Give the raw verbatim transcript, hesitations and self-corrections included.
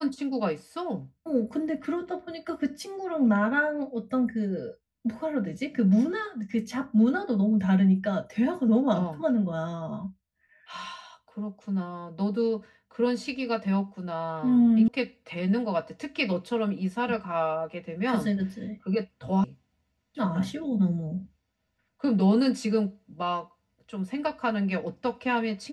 친구가 있어? 어 근데 그러다 보니까 그 친구랑 나랑 어떤 그 뭐라 그래야 되지? 그 문화 그 잡 문화도 너무 다르니까 대화가 너무 안 어. 통하는 거야. 그렇구나. 너도 그런 시기가 되었구나. 음. 이렇게 되는 것 같아. 특히 너처럼 이사를 가게 되면 그치, 그치. 그게 더 정말. 아쉬워 너무. 그럼 너는 지금 막 좀 생각하는 게 어떻게 하면